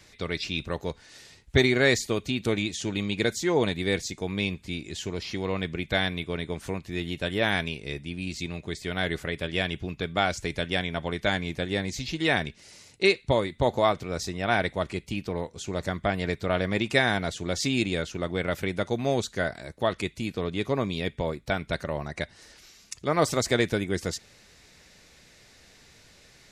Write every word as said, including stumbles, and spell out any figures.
reciproco. Per il resto titoli sull'immigrazione, diversi commenti sullo scivolone britannico nei confronti degli italiani, eh, divisi in un questionario fra italiani punto e basta, italiani napoletani e italiani siciliani, e poi poco altro da segnalare, qualche titolo sulla campagna elettorale americana, sulla Siria, sulla guerra fredda con Mosca, eh, qualche titolo di economia e poi tanta cronaca. La nostra scaletta di questa